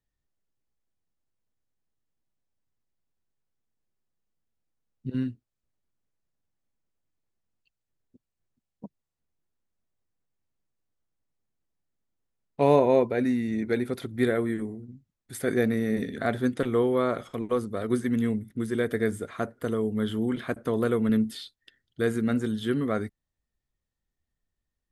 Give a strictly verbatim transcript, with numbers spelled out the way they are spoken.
مم. اه اه بقالي بقالي فترة كبيرة قوي و... بس يعني عارف انت اللي هو خلاص بقى جزء من يومي، جزء لا يتجزأ، حتى لو مشغول، حتى والله لو ما نمتش لازم انزل الجيم بعد كده.